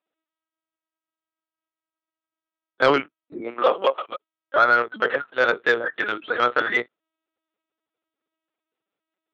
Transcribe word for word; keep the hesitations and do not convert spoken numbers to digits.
أو وملخبطة بقى، أنا باحس إن أنا أرتبها كده، بتلاقي مثلًا إيه